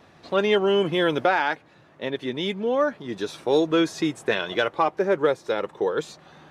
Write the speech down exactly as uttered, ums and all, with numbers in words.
Plenty of room here in the back, and if you need more, you just fold those seats down. You got to pop the headrests out, of course,